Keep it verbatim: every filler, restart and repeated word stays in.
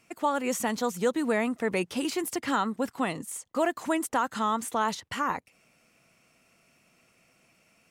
Quality essentials you'll be wearing for vacations to come with Quince. Go to quince dot com slash pack